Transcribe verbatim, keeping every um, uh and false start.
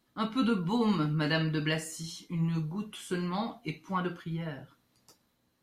Un peu de baume, madame de Blacy, une goutte seulement, et point de prières.